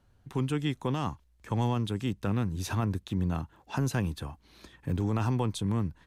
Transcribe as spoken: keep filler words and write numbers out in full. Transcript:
본 적이 있거나 경험한 적이 있다는 이상한 느낌이나 환상이죠. 누구나 한 번쯤은